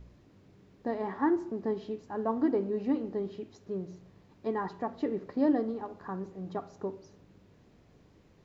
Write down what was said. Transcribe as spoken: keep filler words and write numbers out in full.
The enhanced internships are longer than usual internship stints and are structured with clear learning outcomes and job scopes